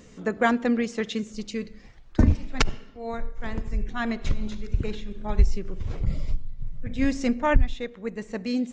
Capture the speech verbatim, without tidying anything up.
the Grantham Research Institute twenty twenty-four Trends in Climate Change Litigation Policy Report, produced in partnership with the Sabine